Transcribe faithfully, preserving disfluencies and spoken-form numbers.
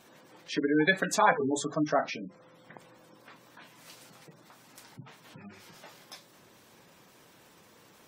Should we do a different type of muscle contraction?